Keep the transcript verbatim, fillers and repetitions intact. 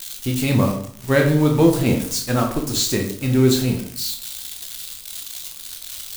He came up, grabbed me with both hands, and I put the stick into his hands.